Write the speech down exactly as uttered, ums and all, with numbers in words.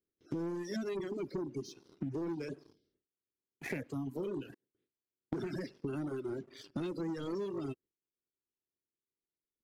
Jag hade en gammal kompis, Volle. Heter han Volle? Nej, nej, nej, nej. Han heter Göran.